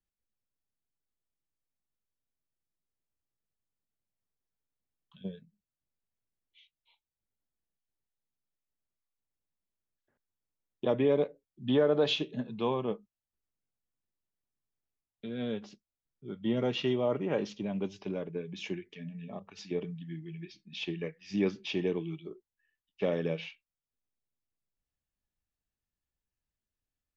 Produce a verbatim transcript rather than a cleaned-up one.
Evet. Ya bir ara bir arada şey, doğru. Evet. Bir ara şey vardı ya eskiden gazetelerde biz çocukken hani arkası yarın gibi böyle bir şeyler dizi yaz, şeyler oluyordu. Hikayeler.